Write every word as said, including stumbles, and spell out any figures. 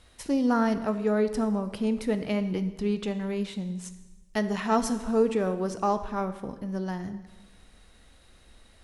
The line of Yoritomo came to an end in three generations, and the House of Hojo was all-powerful in the land.